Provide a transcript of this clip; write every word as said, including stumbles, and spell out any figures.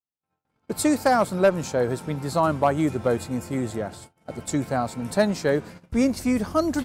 The two thousand eleven show has been designed by you, the boating enthusiasts. At the two thousand ten show, we interviewed hundreds